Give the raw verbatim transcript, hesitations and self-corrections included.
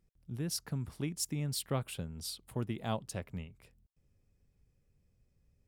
This completes the instructions for the out technique.